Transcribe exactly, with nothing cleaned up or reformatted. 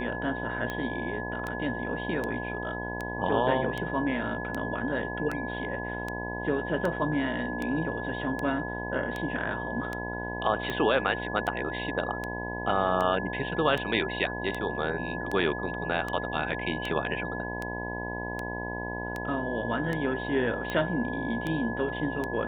但是还是以打电子游戏为主的，就在游戏方面可能玩的多一些。就在这方面，您有这相关呃兴趣爱好吗？啊，其实我也蛮喜欢打游戏的了。呃，你平时都玩什么游戏啊？也许我们如果有共同的爱好的话，还可以一起玩着什么的。呃，我玩的游戏，我相信你一定都听说过，